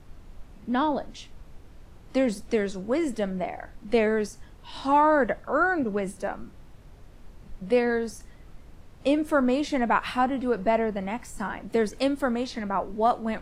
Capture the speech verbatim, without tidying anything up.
knowledge. There's, there's wisdom there. There's hard-earned wisdom. There's information about how to do it better the next time. There's information about what went